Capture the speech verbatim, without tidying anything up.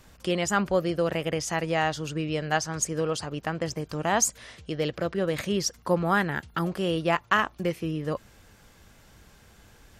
Quienes han podido regresar ya a sus viviendas han sido los habitantes de Toràs y del propio Begís, como Ana, aunque ella ha decidido